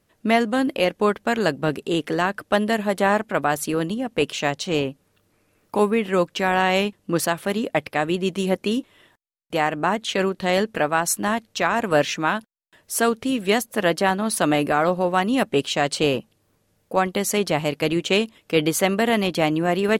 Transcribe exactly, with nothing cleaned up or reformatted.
Melbourne airport પર લગભગ એક લાખ પંદર હજાર પ્રવાસીઓની અપેક્ષા છે. કોવિડ રોગચાળાએ મુસાફરી અટકાવી દીધી હતી. ત્યારબાદ શરૂ થયેલ પ્રવાસના ચાર વર્ષમાં સૌથી વ્યસ્ત રજાનો સમયગાળો હોવાની અપેક્ષા છે. ક્વોન્ટસે જાહેર કર્યું છે કે ડિસેમ્બર અને જાન્યુઆરી વચ્ચે